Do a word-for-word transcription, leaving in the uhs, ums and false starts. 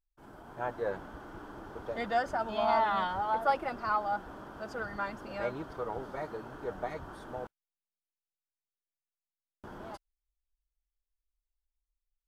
Had to put that. It does have a yeah. lot. It's like an Impala. That's what it reminds me of. And you put a whole bag of, you get a bag small.